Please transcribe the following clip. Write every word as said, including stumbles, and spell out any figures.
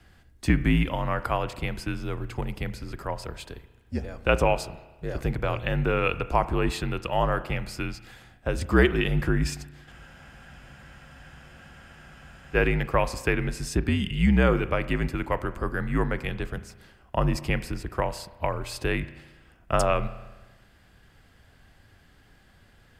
to be on our college campuses, over twenty campuses across our state. Yeah. That's awesome yeah. to think about. And the, the population that's on our campuses has greatly increased. Studying across the state of Mississippi, you know that by giving to the cooperative program, you are making a difference on these campuses across our state. Um,